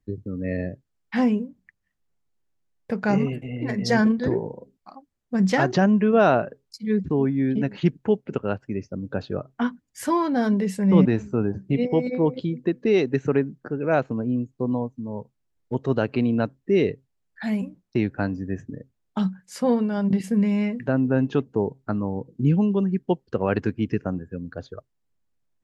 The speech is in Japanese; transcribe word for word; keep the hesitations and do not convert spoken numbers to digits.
ですよね。はい。とか、まあジえーっャンル、と、まあ、ジャあ、ンルジャンルは、知るそういう、なんけど、かヒップホップとかが好きでした、昔は。あ、そうなんですね。そうです、そうです。ヒッえプホップを聞いー、てて、で、それからそのインストのその音だけになってっはい。ていう感じですね。あ、そうなんですね。だんだんちょっと、あの、日本語のヒップホップとか割と聞いてたんですよ、昔は。